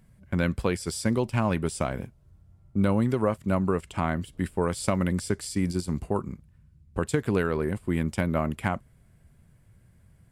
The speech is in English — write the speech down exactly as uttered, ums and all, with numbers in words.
and then place a single tally beside it. Knowing the rough number of times before a summoning succeeds is important, particularly if we intend on cap-